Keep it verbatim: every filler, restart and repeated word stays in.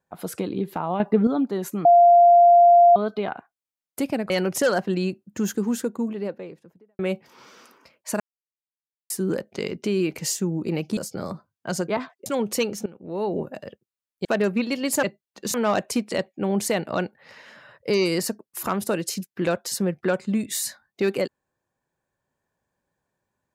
forskellige farver. Jeg kan vide, om det er sådan noget der. Det kan da godt. Jeg noterede i hvert fald lige, du skal huske at google det her bagefter, for det der med, så der er side, at øh, det kan suge energi og sådan noget. Altså, ja. Sådan nogle ting, sådan, wow. Ja, for det var vildt lidt ligesom, at, som når at tit, at nogen ser en ånd, øh, så fremstår det tit blåt, som et blåt lys. Det er jo ikke alt.